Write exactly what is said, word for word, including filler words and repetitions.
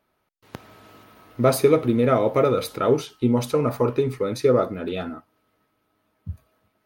Va ser la primera òpera de Strauss i mostra una forta influència wagneriana.